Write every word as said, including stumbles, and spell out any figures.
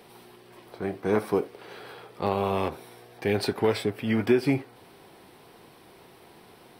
See, barefoot. Uh, to answer a question for you, Dizzy.